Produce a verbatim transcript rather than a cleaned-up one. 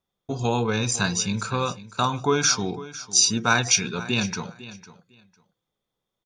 乌活为伞形科当归属齐白芷的变种。